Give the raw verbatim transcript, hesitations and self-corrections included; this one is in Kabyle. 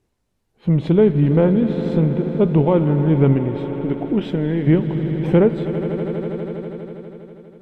Temmeslay d yiman-is send ad d-uɣalen idammen-is deg ussan ideg tefra-tt.